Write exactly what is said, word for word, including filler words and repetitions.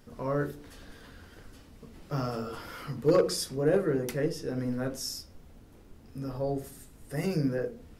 art, uh, books, whatever the case. I mean, that's the whole thing that